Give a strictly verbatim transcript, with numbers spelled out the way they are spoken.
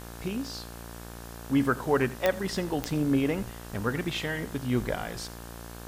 piece. We've recorded every single team meeting, and we're going to be sharing it with you guys.